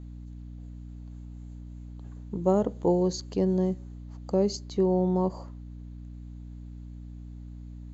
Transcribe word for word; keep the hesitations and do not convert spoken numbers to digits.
барбоскины в костюмах